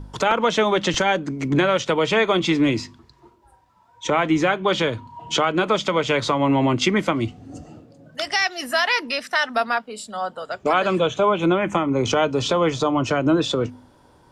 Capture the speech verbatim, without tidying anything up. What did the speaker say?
دختر باشه اون بچه، شاید نداشته باشه، یکان چیز نیست، شاید ایزک باشه، شاید نداشته باشه یک سامان مامان. چی میفهمی دیگه؟ میذاره گفتر به ما پیشنهاد داده، شاید هم داشته باشه، نمیفهم دیگه، شاید داشته باشه سامان، شاید نداشته باشه.